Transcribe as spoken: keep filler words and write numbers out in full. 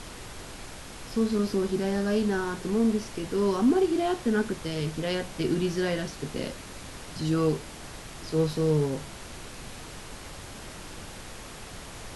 そうそうそう、平屋がいいなと思うんですけど、あんまり平屋ってなくて、平屋って売りづらいらしくて、事情、そうそう。